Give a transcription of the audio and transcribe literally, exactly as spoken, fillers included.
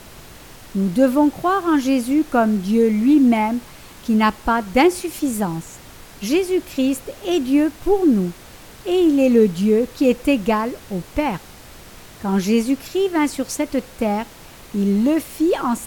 Nous devons croire en Jésus comme Dieu lui-même qui n'a pas d'insuffisance. Jésus-Christ est Dieu pour nous et il est le Dieu qui est égal au Père. Quand Jésus-Christ vint sur cette terre, il le fit en